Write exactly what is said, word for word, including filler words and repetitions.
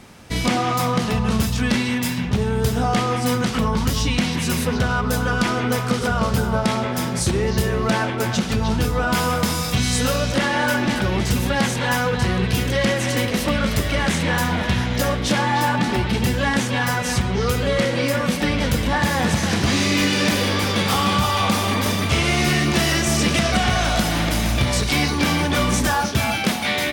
Phenomenon that goes on and on. Saying it right, but you're doing it wrong. Slow down, you're going too fast now. Delicate days, take your foot off the gas now. Don't try making it last now. Sooner or later, you're a thing in the past. We are in this together, so keep moving, don't stop.